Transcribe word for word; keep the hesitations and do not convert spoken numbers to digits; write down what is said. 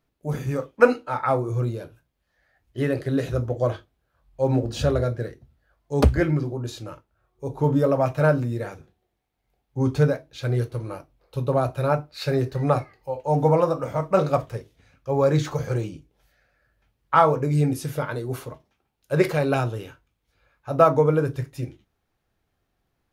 وحيو دن عاوي هريال عيدن كل حدا بقوله أو مقدشة لقى دري أو قلم ذو قدسنا أو كوبيا لبعتناد اللي يراد قوتدا شنية تمنات تضبعتناد شنية تمنات أو قبل هذا الحر نغبتي قواريش كحري عاود دقيه نسفة عن يوفر هذيك هاي اللحظة هذا قبل هذا التكتين